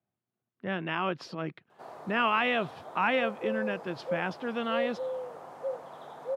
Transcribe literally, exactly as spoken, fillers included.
Yeah, now it's like, now I have I have internet that's faster than Highest.